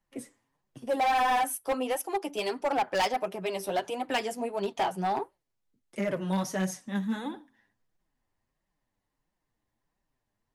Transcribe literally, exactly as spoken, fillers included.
Es- De las comidas como que tienen por la playa, porque Venezuela tiene playas muy bonitas, ¿no? Hermosas, ajá.